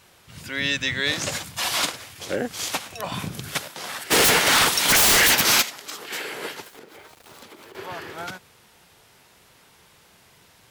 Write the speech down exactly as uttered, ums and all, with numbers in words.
Three degrees. There? Oh.